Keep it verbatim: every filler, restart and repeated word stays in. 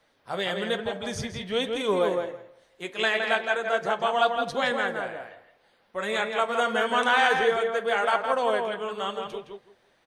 હવે એમને પબ્લિસિટી જોઈતી હોય એકલા એકલા કરે તો છાપાવાળા પૂછવાય ના જાય, પણ અહીં આટલા બધા મહેમાન આયા છે વખતે બે આડા પડો એટલે પેલું નાનું છોકરું